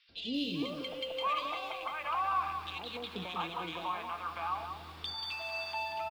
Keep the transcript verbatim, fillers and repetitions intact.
Ooh. Right on! I'd like to buy another valve.